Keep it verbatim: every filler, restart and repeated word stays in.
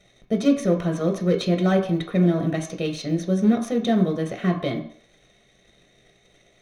The jigsaw puzzle to which he had likened criminal investigations was not so jumbled as it had been.